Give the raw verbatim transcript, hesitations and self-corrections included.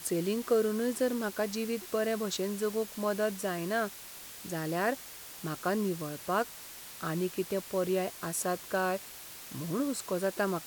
कौन्सेलींग करूनय जर म्हाका जिवीत बरे भशेन जगूंक मदत जायना जाल्यार म्हाका निवळपाक आनी कितें पर्याय आसात काय म्हूण हुस्को जाता म्हाका.